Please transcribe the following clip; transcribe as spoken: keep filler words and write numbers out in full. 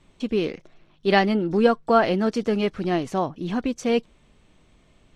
십이 일 이란은 무역과 에너지 등의 분야에서 이 협의체의